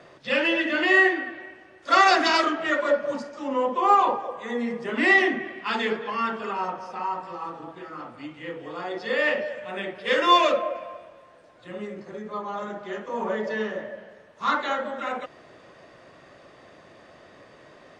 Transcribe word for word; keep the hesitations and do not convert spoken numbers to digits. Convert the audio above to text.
જેની જમીન ત્રણ હજાર રૂપિયા કોઈ પૂછતું નહોતું એની જમીન આજે પાંચ લાખ સાત લાખ રૂપિયાના બીજે બોલાય છે અને ખેડૂત જમીન ખરીદવા વાળાને કહેતો હોય છે ફાટા તૂટા